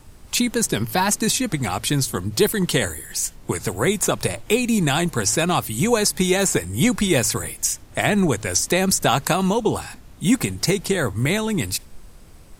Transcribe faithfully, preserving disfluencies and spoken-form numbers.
Cheapest and fastest shipping options from different carriers, with rates up to eighty-nine percent off U S P S and U P S rates. And with the Stamps dot com mobile app, you can take care of mailing and